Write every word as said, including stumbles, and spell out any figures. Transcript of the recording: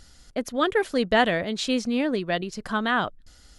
It's wonderfully better and she's nearly ready to come out.